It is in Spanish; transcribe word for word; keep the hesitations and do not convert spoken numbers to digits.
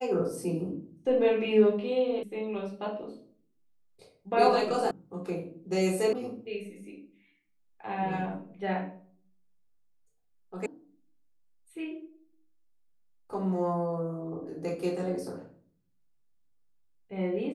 Luego, sí. Se me olvidó que en los patos. ¿Y otra Vámonos. cosa? Ok, de ser mismo. Sí, sí, sí. Bueno, Ah, ya. ok. Sí. ¿Como de qué televisor? ¿Te